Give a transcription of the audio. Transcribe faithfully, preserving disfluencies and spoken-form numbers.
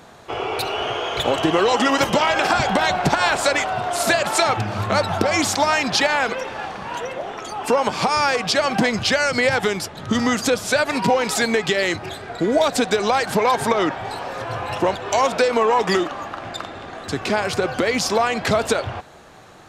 Oh, Demiroğlu with a behind back pass, and it sets up a baseline jam from high-jumping Jeremy Evans, who moves to seven points in the game. What a delightful offload from Ozdemir Ozdemiroglu to catch the baseline cutter.